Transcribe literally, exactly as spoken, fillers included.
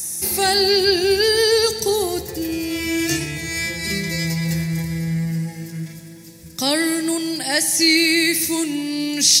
فالقطن قرن أسيف